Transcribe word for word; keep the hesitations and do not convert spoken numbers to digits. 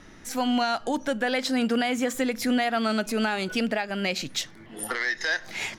От далечна Индонезия селекционера на националния тим Драган Нешич. Здравейте!